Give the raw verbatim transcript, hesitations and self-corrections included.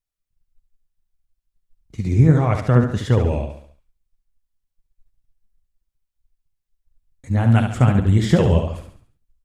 Did you hear how I started the show off? And I'm not trying to be a show-off.